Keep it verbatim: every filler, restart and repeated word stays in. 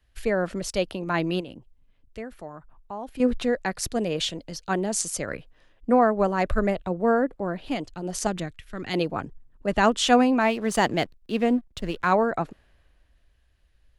fear of mistaking my meaning. Therefore, all future explanation is unnecessary, nor will I permit a word or a hint on the subject from anyone, without showing my resentment even to the hour of